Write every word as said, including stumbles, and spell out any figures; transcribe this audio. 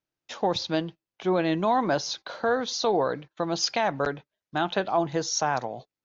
Each horseman drew an enormous curved sword from a scabbard mounted on his saddle.